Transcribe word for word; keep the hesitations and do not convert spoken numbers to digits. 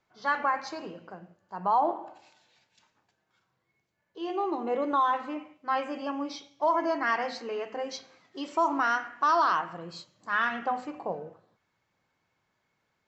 Jaguatirica, tá bom? E no número nove, nós iríamos ordenar as letras e formar palavras, tá? Então ficou